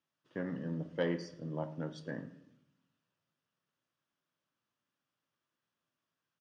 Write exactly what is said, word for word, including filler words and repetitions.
him in the face and left no sting.